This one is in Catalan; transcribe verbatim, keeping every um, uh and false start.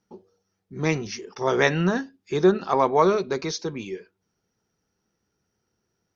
Menys Ravenna eren a la vora d'aquesta via.